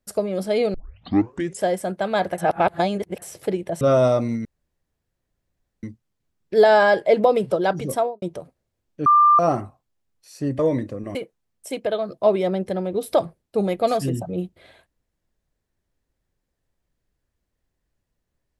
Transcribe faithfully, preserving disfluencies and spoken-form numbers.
comimos ahí una pizza de Santa Marta, Zafaina, de fritas. La, mm, La, el vómito, la eso. pizza vómito. Ah, sí, vómito, no. Sí, sí, pero obviamente no me gustó. Tú me conoces a Sí, mí.